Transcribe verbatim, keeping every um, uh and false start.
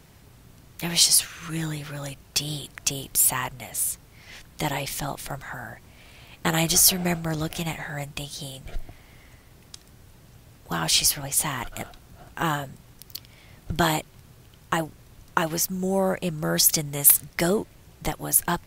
There was just really, really deep, deep sadness that I felt from her. And I just remember looking at her and thinking, wow, she's really sad. And, um, but I, I was more immersed in this goat that was up